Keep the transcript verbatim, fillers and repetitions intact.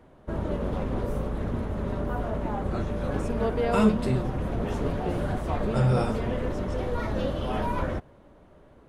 Esse nome é ah, tem. Ah.